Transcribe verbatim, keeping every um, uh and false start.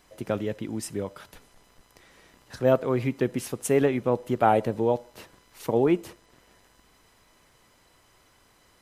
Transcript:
Liebe auswirkt. Ich werde euch heute etwas erzählen über die beiden Worte Freude